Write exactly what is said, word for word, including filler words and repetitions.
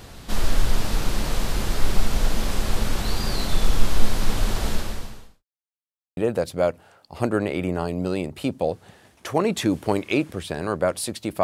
That's about one hundred eighty-nine million people. twenty-two point eight percent, or about sixty-five